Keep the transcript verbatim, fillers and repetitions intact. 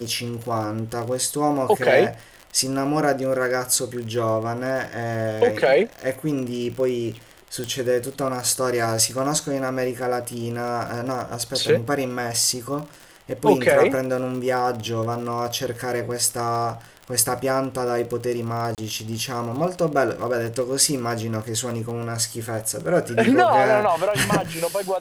cinquanta, quest'uomo okay. che si innamora di un ragazzo più giovane e, okay. e quindi poi succede tutta una storia, si conoscono in America Latina, eh, no aspetta sì. mi pare in Messico, e poi okay. intraprendono un viaggio, vanno a cercare questa, questa pianta dai poteri magici, diciamo, molto bello. Vabbè, detto così immagino che suoni come una schifezza, però ti dico no, che... no, no, però immagino, poi guarda